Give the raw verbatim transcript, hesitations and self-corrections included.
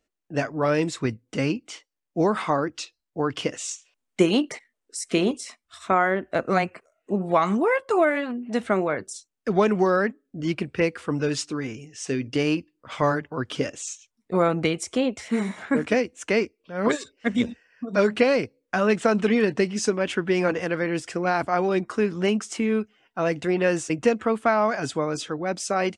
that rhymes with date or heart or kiss. Date, skate, heart, uh, like one word or different words? One word you can pick from those three. So date, heart, or kiss. Well, date, skate. Okay, skate. All right. Okay. Alexandrina, thank you so much for being on Innovators Can Laugh. I will include links to Alexandrina's LinkedIn profile as well as her website